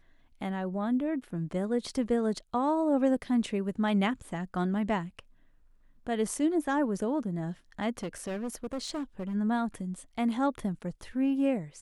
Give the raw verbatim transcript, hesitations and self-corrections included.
and I wandered from village to village all over the country with my knapsack on my back. But as soon as I was old enough, I took service with a shepherd in the mountains and helped him for three years.